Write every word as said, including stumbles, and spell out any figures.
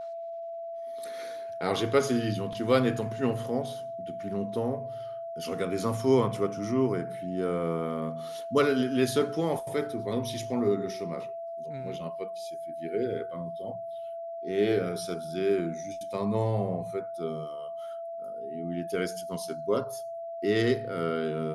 Alors j'ai pas ces visions. Tu vois, n'étant plus en France depuis longtemps, je regarde les infos, hein, tu vois, toujours. Et puis, euh, moi, les, les seuls points, en fait, par exemple, si je prends le, le chômage. Donc, mmh. moi, j'ai un pote qui s'est fait virer il n'y a pas longtemps. Et euh, ça faisait juste un an, en fait, euh, où il était resté dans cette boîte. Et euh,